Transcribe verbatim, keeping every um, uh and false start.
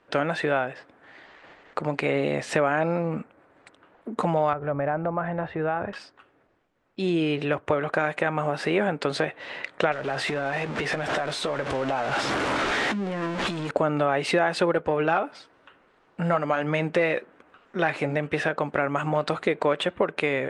todo en las ciudades. Como que se van como aglomerando más en las ciudades y los pueblos cada vez quedan más vacíos, entonces, claro, las ciudades empiezan a estar sobrepobladas. Yeah. Y cuando hay ciudades sobrepobladas, normalmente la gente empieza a comprar más motos que coches porque